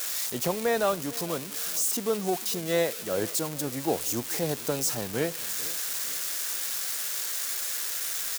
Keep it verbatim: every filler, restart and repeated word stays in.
경매에 나온 유품은 스티븐 호킹의 열정적이고 유쾌했던 삶을